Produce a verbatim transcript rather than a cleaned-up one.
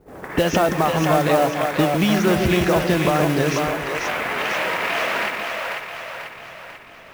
deshalb machen, weil er so wieselflink auf den Beinen ist.